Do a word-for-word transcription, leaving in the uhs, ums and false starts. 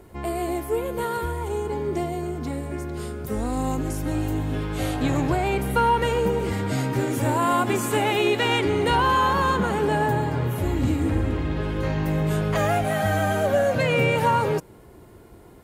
Every night and day, just promise me you'll wait for me, 'cause I'll be saving all my love for you, and I will be home.